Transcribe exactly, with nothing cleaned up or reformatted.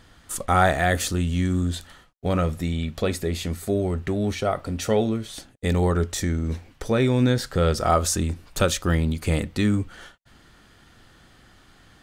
I actually use one of the PlayStation four DualShock controllers in order to play on this, because obviously touchscreen you can't do.